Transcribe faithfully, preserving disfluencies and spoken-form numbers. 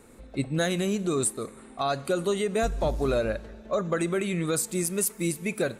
इतना ही नहीं दोस्तों, आजकल तो ये बेहद पॉपुलर है और बड़ी बड़ी यूनिवर्सिटीज़ में स्पीच भी करते